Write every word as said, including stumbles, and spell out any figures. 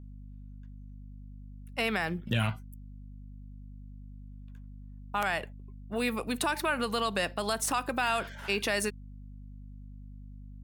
Amen. Yeah. All right. We've we've talked about it a little bit, but let's talk about H I's